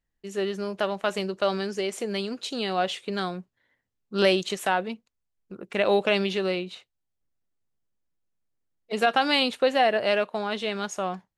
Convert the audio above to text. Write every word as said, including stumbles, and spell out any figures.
Eles eles não estavam fazendo, pelo menos esse, nenhum tinha, eu acho que não. Leite, sabe? Cre- Ou creme de leite. Exatamente, pois é, era, era com a gema só.